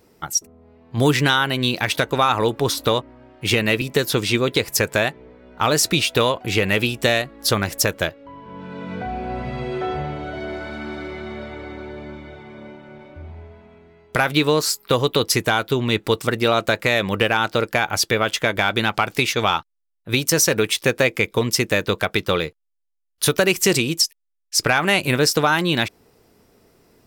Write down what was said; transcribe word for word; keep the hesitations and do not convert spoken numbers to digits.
Možná není až taková hloupost to, že nevíte, co v životě chcete, ale spíš to, že nevíte, co nechcete. Pravdivost tohoto citátu mi potvrdila také moderátorka a zpěvačka Gábina Partyšová. Více se dočtete ke konci této kapitoly. Co tady chci říct? Správné investování na